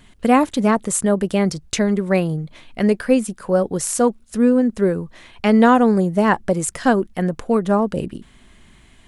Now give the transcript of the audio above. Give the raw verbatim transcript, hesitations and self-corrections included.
But after that the snow began to turn to rain, and the crazy quilt was soaked through and through, and not only that but his coat and the poor doll baby.